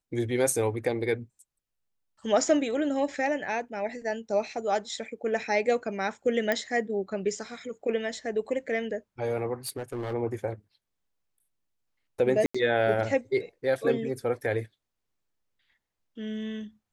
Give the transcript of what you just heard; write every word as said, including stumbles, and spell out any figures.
مش بيمثل، هو كان بجد. هم اصلا بيقولوا ان هو فعلا قعد مع واحد عنده توحد وقعد يشرح له كل حاجه وكان معاه في كل مشهد وكان بيصحح له في كل مشهد وكل الكلام ده. ايوه انا برضه سمعت المعلومه دي فعلا. طب انت بس. آه، وبتحب. ايه إيه افلام تاني قولي. اتفرجتي عليها؟ مم.